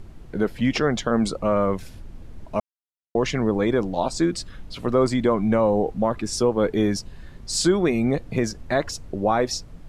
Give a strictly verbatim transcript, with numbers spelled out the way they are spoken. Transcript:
the future in terms of abortion-related lawsuits. So for those of you who don't know, Marcus Silva is suing his ex-wife's